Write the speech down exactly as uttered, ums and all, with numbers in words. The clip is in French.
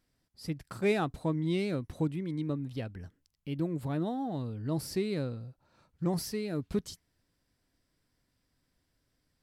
c'est de créer un premier euh, produit minimum viable. Et donc vraiment euh, lancer, euh, lancer euh, petit